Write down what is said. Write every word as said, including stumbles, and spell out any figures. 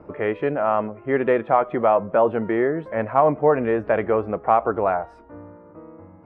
Location. I'm here today to talk to you about Belgian beers and how important it is that it goes in the proper glass.